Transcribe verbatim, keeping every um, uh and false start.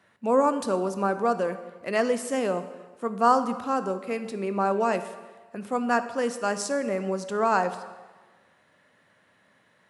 Moronto was my brother, and Eliseo. From Valdipado came to me my wife, and from that place thy surname was derived.